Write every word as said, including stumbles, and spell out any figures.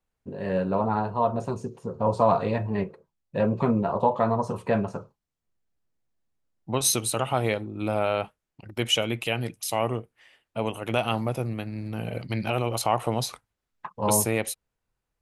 آه، لو انا هقعد مثلا ست او سبع ايام هناك، آه، ممكن اتوقع ان انا اصرف كام مثلا؟ بص بصراحة هي ال- ما اكدبش عليك، يعني الأسعار أو الغردقة عامة من من أغلى الأسعار في مصر. بس اه. هي